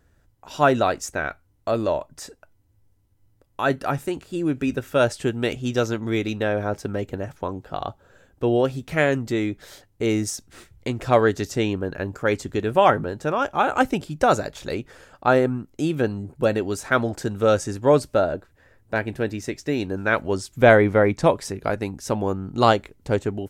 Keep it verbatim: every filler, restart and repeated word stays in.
highlights that a lot. I, I think he would be the first to admit he doesn't really know how to make an F one car. But what he can do is encourage a team and, and create a good environment. And I, I, I think he does, actually. I am even when it was Hamilton versus Rosberg back in twenty sixteen, and that was very, very toxic. I think someone like Toto Wolff